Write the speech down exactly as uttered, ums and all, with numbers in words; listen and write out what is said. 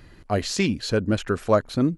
"I see," said Mister Flexen.